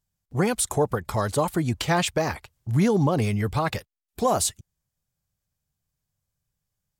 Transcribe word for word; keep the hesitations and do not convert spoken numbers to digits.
Ramp's corporate cards offer you cash back, real money in your pocket. Plus,